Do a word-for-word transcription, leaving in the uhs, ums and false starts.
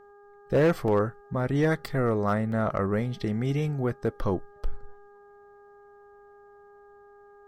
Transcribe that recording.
Therefore, Maria Carolina arranged a meeting with the Pope.